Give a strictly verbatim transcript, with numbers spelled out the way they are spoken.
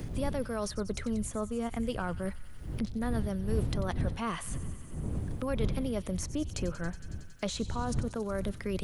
The other girls were between Sylvia and the arbor, and none of them moved to let her pass. Nor did any of them speak to her, as she paused with a word of greeting.